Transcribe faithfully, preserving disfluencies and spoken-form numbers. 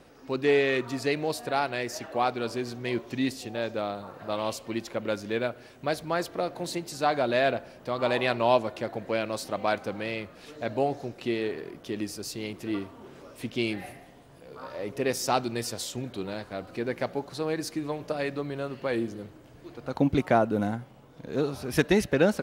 poder dizer e mostrar, né, esse quadro às vezes meio triste, né, da, da nossa política brasileira, mas mais para conscientizar a galera. Tem uma galerinha nova que acompanha nosso trabalho também. É bom com que, que eles assim, entre, fiquem é, interessados nesse assunto, né, cara? Porque daqui a pouco são eles que vão estar tá aí dominando o país, né? Puta, tá complicado, né? Eu, você tem esperança?